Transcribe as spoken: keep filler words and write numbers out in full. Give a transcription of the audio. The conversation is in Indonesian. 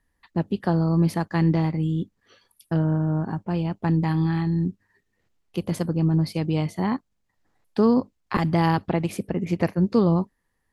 Tapi kalau misalkan dari eh, apa ya pandangan kita sebagai manusia biasa tuh ada prediksi-prediksi tertentu loh.